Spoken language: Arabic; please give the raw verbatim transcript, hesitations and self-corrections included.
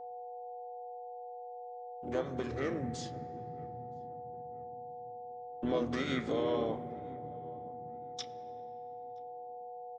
جنب الهند، المالديف. اه